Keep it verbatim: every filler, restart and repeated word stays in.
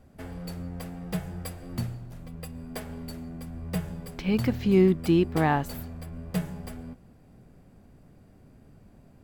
Take a few deep breaths.